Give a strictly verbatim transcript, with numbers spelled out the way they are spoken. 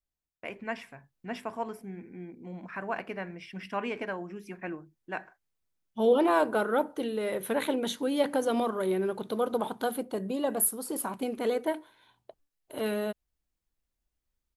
بقت ناشفه ناشفه خالص، م- م- محروقه كده، مش مش طريه كده وجوسي وحلوه، لا. هو انا جربت الفراخ المشويه كذا مره، يعني انا كنت برضو بحطها في التتبيله، بس بصي ساعتين ثلاثه